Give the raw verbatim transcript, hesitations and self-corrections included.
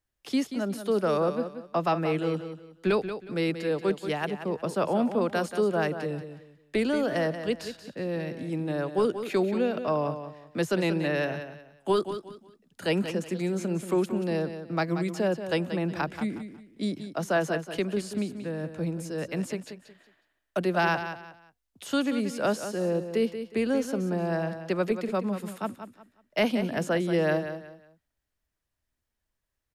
Kisten stod deroppe og var malet blå med et rødt hjerte på, og så ovenpå, der stod der et billede af Britt øh, i en rød kjole og med sådan en øh, rød drink, altså det lignede sådan en frozen øh, margarita-drink med en paraply i, og så altså et kæmpe smil øh, på hendes øh, ansigt. Og det var tydeligvis også øh, det billede, som øh, det var vigtigt for dem at få frem af hende, altså i... Øh,